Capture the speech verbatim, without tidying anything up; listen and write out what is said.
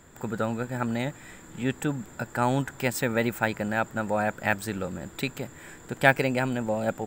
आपको बताऊंगा कि हमने यूट्यूब अकाउंट कैसे वेरीफाई करना है अपना वो ऐप ऐपज़िलो में। ठीक है, तो क्या करेंगे, हमने वो ऐप